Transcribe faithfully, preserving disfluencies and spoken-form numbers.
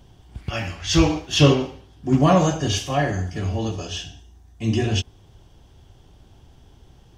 I know. So, so we want to let this fire get a hold of us and get us